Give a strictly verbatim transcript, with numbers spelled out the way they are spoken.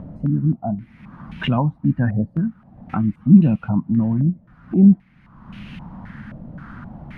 Tieren an. Klaus-Dieter Hesse, ans Niederkampneu in